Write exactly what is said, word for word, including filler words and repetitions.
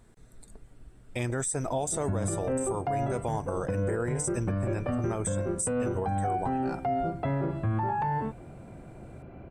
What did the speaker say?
Anderson also wrestled for Ring of Honor and various independent promotions in North Carolina.